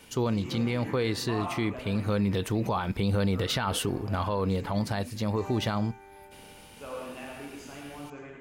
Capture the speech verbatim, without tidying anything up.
说你今天会是去平衡你的主管，平衡你的下属，然后你的同才之间会互相